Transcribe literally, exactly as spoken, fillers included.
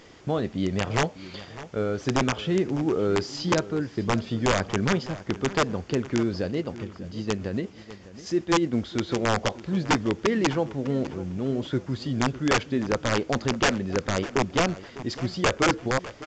des pays émergents, euh, c'est des marchés où euh, si Apple fait bonne figure actuellement, ils savent que peut-être dans quelques années, dans quelques dizaines d'années, ces pays donc se seront encore plus développés, les gens pourront euh, non ce coup-ci non plus acheter des appareils entrée de gamme mais des appareils haut de gamme, et ce coup-ci Apple pourra